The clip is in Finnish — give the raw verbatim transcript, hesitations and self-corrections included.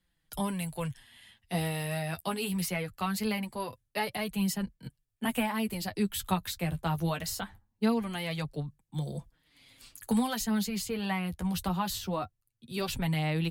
on, niin kuin, öö, on ihmisiä, jotka on silleen niin kuin äitinsä, näkee äitinsä yksi, kaksi kertaa vuodessa. Jouluna ja joku muu. Kun mulla se on siis silleen, että musta on hassua, jos menee yli